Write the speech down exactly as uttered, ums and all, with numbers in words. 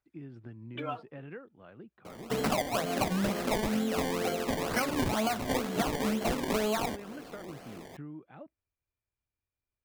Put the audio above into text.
is the news editor, Lily Carvey. I'm going to start with you. Throughout